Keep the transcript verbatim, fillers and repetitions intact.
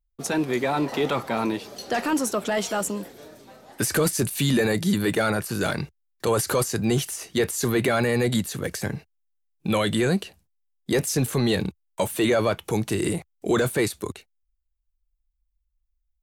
Prozent vegan geht doch gar nicht. Da kannst du es doch gleich lassen. Es kostet viel Energie, Veganer zu sein. Doch es kostet nichts, jetzt zu veganer Energie zu wechseln. Neugierig? Jetzt informieren auf vegawatt punkt de oder Facebook.